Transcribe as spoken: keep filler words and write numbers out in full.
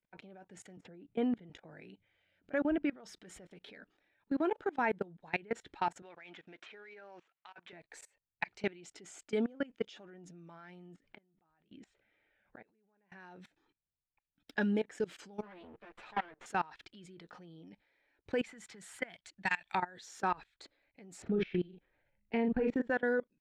talking about the sensory inventory, but I want to be real specific here. We want to provide the widest possible range of materials, objects, activities to stimulate the children's minds and bodies, right? We want to have a mix of flooring that's hard, soft, easy to clean, places to sit that are soft and smooshy, and places that are